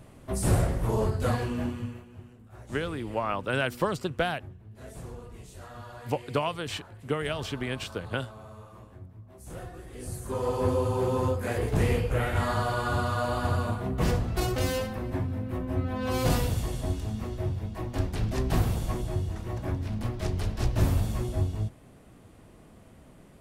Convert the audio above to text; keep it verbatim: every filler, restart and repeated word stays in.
Really wild. And that first at bat, Darvish Gurriel should be interesting, huh?